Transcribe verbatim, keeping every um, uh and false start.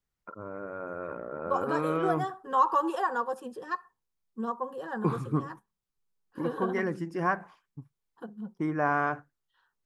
Gọi gợi ý luôn nhá, nó có nghĩa là nó có chín chữ H. Nó có nghĩa là nó có chín chữ H. Nó có nghĩa là chín chữ H thì là